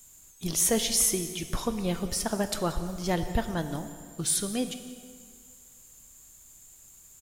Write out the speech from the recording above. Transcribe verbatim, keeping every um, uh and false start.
Il s'agissait du premier observatoire mondial permanent au sommet du